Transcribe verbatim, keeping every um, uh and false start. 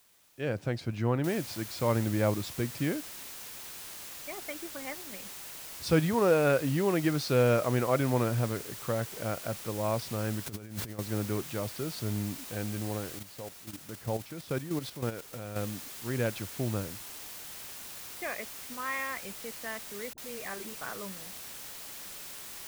Yeah, thanks for joining me. It's exciting to be able to speak to you. Yeah, thank you for having me. So do you want to you want to give us a? I mean, I didn't want to have a, a crack at, at the last name because I didn't think I was going to do it justice, and, and didn't want to insult the, the culture. So do you just want to um, read out your full name? Sure, it's Maya Isisa Kirisli Ali Palungu.